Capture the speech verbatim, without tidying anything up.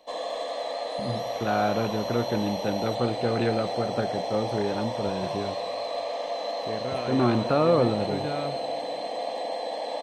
Claro, yo creo que Nintendo fue el que abrió la puerta que todos hubieran predecido. Qué ¿Este rabia, noventa mano. Yo necesito dólares? ya